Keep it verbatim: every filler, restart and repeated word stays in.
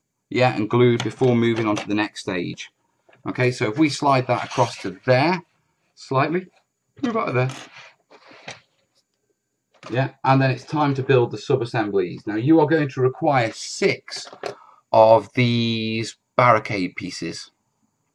yeah, and glued before moving on to the next stage. Okay, so if we slide that across to there, slightly, move out of there. Yeah, and then it's time to build the sub-assemblies. Now you are going to require six of these barricade pieces.